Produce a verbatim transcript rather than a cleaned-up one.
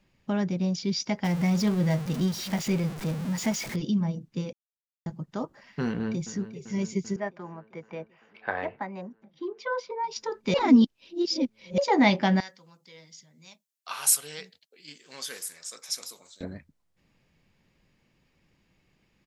心で練習したから大丈夫だって言い聞かせるって、まさしく今言ってたことですごく大切だと思ってて、やっぱね、緊張しない人っていいじゃないかなと思ってるんですよね。ああ、それ面白いですね。それ確かにそうかもしれない。